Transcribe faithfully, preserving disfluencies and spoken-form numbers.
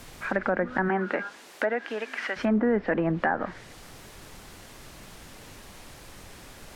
correctamente, pero quiere que se siente desorientado.